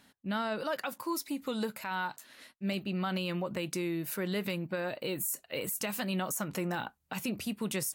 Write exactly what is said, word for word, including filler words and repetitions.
No, like, of course, people look at maybe money and what they do for a living, but it's it's definitely not something that I think people just